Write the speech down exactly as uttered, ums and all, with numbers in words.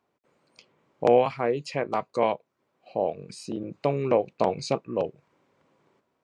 我喺赤鱲角航善東路盪失路